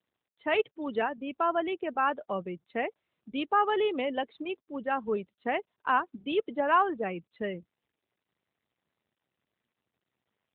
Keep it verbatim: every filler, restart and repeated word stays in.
छठि पूजा दीपावली के बाद अबैत छै। दीपावली मे लक्ष्मीक पूजा होइत छै आ दीप जराओल जाइत छै।